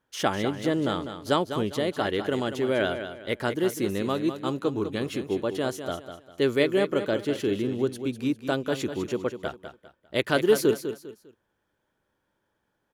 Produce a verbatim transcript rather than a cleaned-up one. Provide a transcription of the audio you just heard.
शाळेंत जेन्ना, जावं खंयच्याय कार्यक्रमाचे वेळार, एखाद्रें सिनेमा गीत आमकां भुरग्यांक शिकोवपाचें आसता, तें वेगळ्या प्रकारचे शैलीन वचपी गीत तांकां शिकोवचें पडटा. एखाद्रे सर